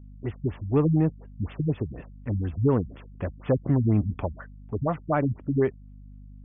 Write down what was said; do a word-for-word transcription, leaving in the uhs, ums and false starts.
It's this willingness, decisiveness, and resilience that sets Marines apart. With our fighting spirit,